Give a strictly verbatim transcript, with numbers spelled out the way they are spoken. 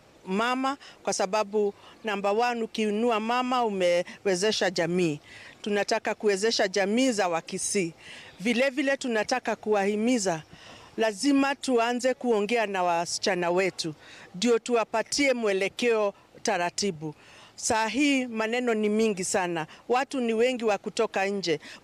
mama kwa sababu number one, ukiinua mama umewezesha jamii. Tunataka kuwezesha jamii za Wakisii. Vile vile tunataka kuwahimiza lazima tuanze kuongea na wasichana wetu ndio tuwapatie mwelekeo taratibu. Saa hii maneno ni mingi sana. Watu ni wengi wa kutoka nje.